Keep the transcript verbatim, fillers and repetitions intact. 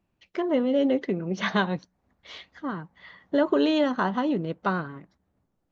ก็เลยไม่ได้นึกถึงน้องช้างค่ะแล้วคุณลี่ล่ะคะถ้าอยู่ในป่า